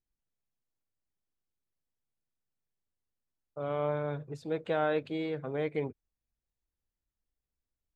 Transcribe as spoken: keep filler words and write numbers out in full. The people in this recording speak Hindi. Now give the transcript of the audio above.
अ, इसमें क्या है कि हमें एक